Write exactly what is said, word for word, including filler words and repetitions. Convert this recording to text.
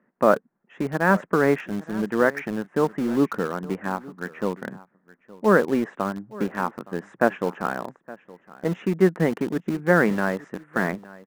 But she had aspirations in the direction of filthy lucre on behalf of her children, or at least on behalf of this special child, and she did think it would be very nice if Frank,